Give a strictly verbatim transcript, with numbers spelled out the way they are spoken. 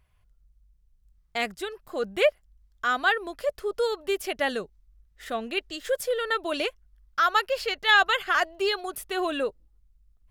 একজন খদ্দের আমার মুখে থুতু অবধি ছেটাল, সঙ্গে টিস্যু ছিল না বলে আমাকে সেটা আবার হাত দিয়ে মুছতে হল।